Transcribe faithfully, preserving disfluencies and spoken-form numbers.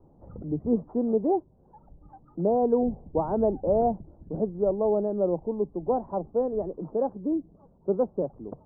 اللي فيه سم ده ماله وعمل ايه، وحسبي الله ونعم الوكيل التجار حرفيا يعني الفراخ دي متقدرش تاكله.